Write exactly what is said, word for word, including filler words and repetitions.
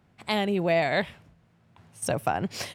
anywhere. So fun.